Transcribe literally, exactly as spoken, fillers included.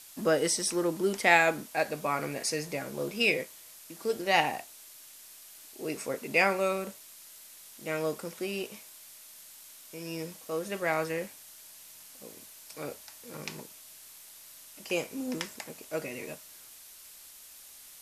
but it's this little blue tab at the bottom that says download here. You click that, wait for it to download, download complete, and you close the browser. Oh, um, I can't move. Okay, okay, there you go.